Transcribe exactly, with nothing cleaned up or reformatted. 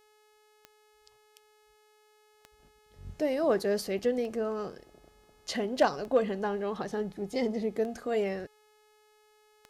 对，因为我觉得随着那个成长的过程当中，好像逐渐就是跟拖延